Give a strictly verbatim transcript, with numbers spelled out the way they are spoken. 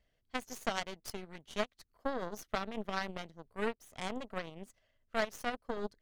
has decided to reject calls from environmental groups and the Greens for a so-called